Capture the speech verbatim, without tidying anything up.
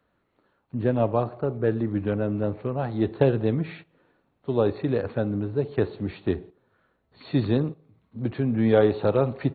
Cenab-ı Hak da belli bir dönemden sonra yeter demiş, dolayısıyla Efendimiz de kesmişti. Sizin bütün dünyayı saran fitne